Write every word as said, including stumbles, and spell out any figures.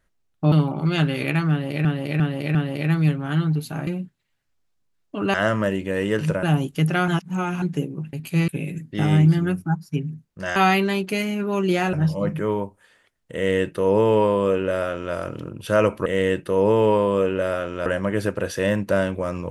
Oh, no, me alegra, me alegra, me alegra, me alegra, me alegra, mi hermano, tú sabes. Hola, Ah, marica, y el trabajo. ¿y qué trabajas antes? Porque es que, que esta Sí, vaina no es sí. fácil. Esta Nada, vaina hay que bolearla no, así. yo, eh, todo la, la, o sea, los, pro- eh, todo la, la problemas que se presentan cuando